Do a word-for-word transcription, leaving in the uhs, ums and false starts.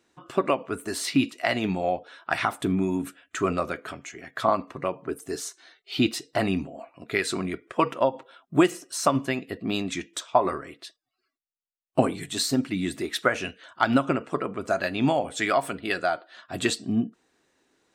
put up with this heat anymore. I have to move to another country. I can't put up with this heat anymore. Okay, so when you put up with something, it means you tolerate. Or you just simply use the expression, I'm not going to put up with that anymore. So you often hear that. I just